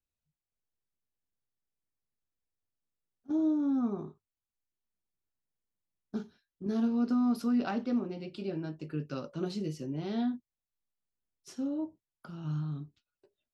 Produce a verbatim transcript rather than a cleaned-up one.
うん。あ、なるほど。そういう相手もね、できるようになってくると楽しいですよね。そうか。